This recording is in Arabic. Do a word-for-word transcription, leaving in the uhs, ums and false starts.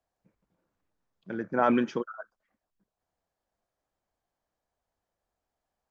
الاتنين عاملين شغل.